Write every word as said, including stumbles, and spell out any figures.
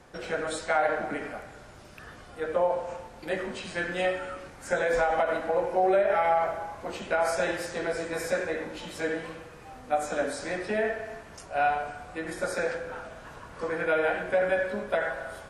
Černošská republika. Je to nejchudší země celé západní polokoule a počítá se jistě mezi deset nejchudších zemí na celém světě. Kdybyste se to vyhledali na internetu, tak